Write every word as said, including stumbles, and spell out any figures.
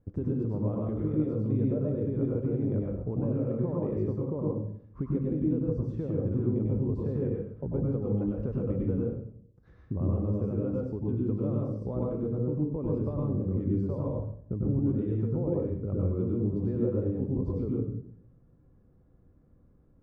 Samtidigt som han var engagerad som ledare i flera föreningar och lärarvikarie i Stockholm, skickat bilder på sitt kön till unga fotbollstjejer och bett dem om lättklädda bilder. Mannen har sedan dess bott utomlands och arbetat med fotboll i Spanien och i U S A, men bor nu i Göteborg där han varit ungdomsledare i fotbollsklubb.